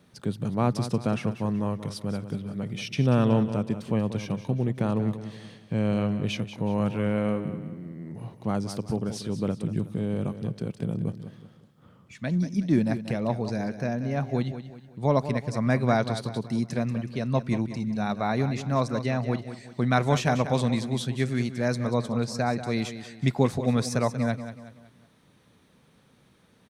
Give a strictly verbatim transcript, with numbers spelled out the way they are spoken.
Közben változtatások vannak, ezt menet közben meg is csinálom, tehát itt folyamatosan kommunikálunk, és akkor kvázi ezt a progressziót bele tudjuk rakni a történetbe. És mennyi időnek kell ahhoz eltelnie, hogy valakinek ez a megváltoztatott étrend mondjuk ilyen napi rutinná váljon, és ne az legyen, hogy, hogy már vasárnap azon izgulsz, hogy jövő hétre ez meg az van összeállítva, és mikor fogom összerakni meg.